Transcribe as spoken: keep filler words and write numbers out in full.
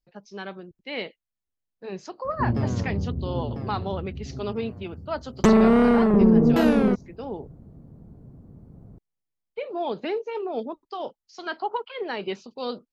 立ち並ぶんで、うん、そこは確かにちょっと、まあもうメキシコの雰囲気とはちょっと違うかなっていう感じはあるんですけど、でも全然もう本当、そんな徒歩圏内でそこ